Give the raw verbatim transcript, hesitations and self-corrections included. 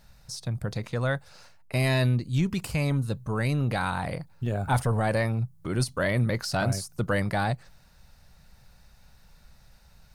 in particular. And you became the brain guy yeah. after writing Buddha's Brain. Makes sense, right. The brain guy.